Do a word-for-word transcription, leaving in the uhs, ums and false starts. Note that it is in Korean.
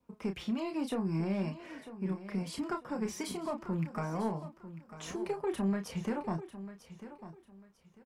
이렇게 비밀 계정에 이렇게 심각하게 쓰신 걸 보니까요. 충격을 정말 제대로 받